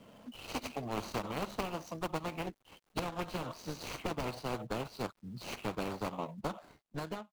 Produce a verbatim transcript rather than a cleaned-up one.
umursamıyor. Sonrasında bana gelip ya hocam siz şu kadar saat ders yaptınız şu kadar zamanda. Neden